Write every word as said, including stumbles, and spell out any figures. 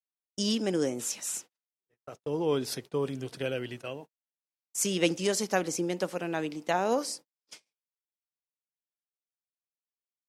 y menudencias. ¿Está todo el sector industrial habilitado? Sí, veintidós establecimientos fueron habilitados.